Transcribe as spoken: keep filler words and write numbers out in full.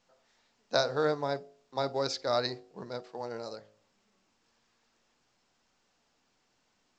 that her and my, my boy Scotty were meant for one another.